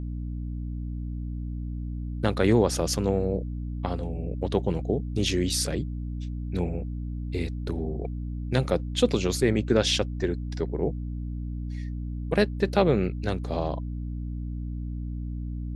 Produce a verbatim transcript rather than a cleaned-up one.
なんか要はさ、その、あの、男の子、にじゅういっさいの、えー、っと、なんかちょっと女性見下しちゃってるってところ、これって多分なんか、